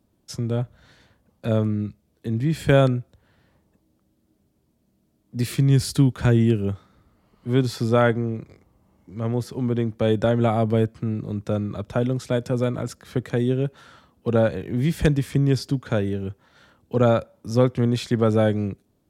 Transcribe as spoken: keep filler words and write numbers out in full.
ähm, inwiefern definierst du Karriere? Würdest du sagen, man muss unbedingt bei Daimler arbeiten und dann Abteilungsleiter sein als für Karriere? Oder inwiefern definierst du Karriere? Oder sollten wir nicht lieber sagen,